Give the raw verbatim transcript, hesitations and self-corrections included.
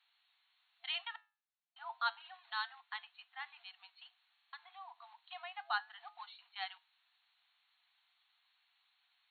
రెండు అభియం నాను అనే చిత్రాన్ని నిర్మించి అందులో ఒక ముఖ్యమైన పాత్రను పోషించారు.